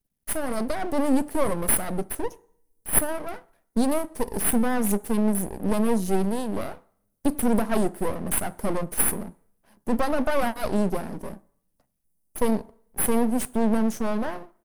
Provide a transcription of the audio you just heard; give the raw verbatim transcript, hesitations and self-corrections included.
Sonra da bunu yıkıyorum mesela bir tur. Sonra yine te- su bazlı temizleme jeliyle bir tur daha yıkıyorum mesela kalıntısını. Bu bana bayağı iyi geldi. Sen, senin hiç duymamış olman